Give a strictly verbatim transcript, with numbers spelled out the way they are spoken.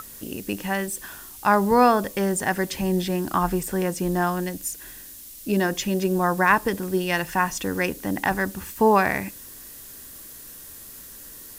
because our world is ever changing, obviously, as you know, and it's, you know, changing more rapidly at a faster rate than ever before.